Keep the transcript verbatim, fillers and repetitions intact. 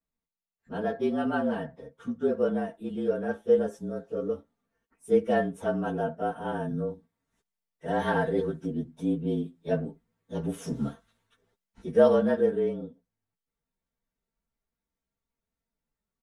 malapeng a mangata thuto e bona e le yona fela senotlolo se ka ntshang malapa ano ka hare ho tebetebe ya bofuma. Ke ka hona re reng